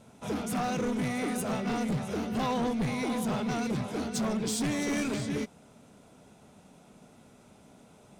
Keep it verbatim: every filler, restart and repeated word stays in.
سر میزند پا میزند چون شیر